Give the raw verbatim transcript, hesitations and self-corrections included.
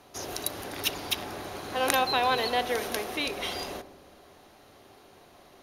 I don't know if I want to nudge her with my feet.